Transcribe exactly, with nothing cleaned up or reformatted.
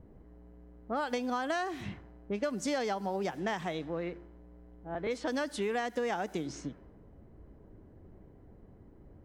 好啦，另外咧，亦都唔知道有冇人咧係會誒，你信咗主咧都有一段時間。